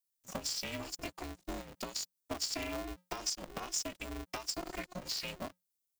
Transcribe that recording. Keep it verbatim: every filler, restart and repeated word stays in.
Vacíos de conjuntos posee un paso base y un paso recursivo.